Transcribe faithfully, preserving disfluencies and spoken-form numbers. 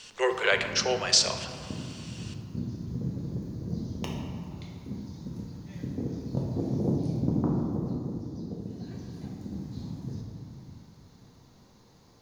Nor could I control myself.